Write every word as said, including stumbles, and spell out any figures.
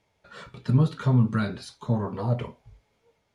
But the most common brand is Coronado.